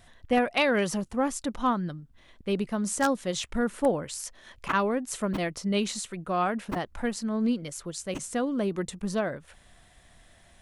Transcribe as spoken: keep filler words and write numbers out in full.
Their errors are thrust upon them. They become selfish perforce, cowards from their tenacious regard for that personal neatness which they so labor to preserve.